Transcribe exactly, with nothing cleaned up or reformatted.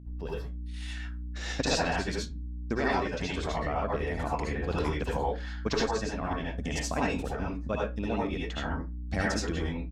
politically. I just had to ask because the reality that James was talking about are big and complicated, politically difficult, which of course isn't an argument against fighting for them, but in the more immediate term, parents are doing